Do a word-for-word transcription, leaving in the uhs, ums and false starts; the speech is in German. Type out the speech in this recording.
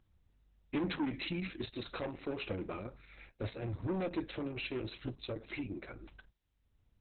Intuitiv ist es kaum vorstellbar, dass ein hunderte Tonnen schweres Flugzeug fliegen kann.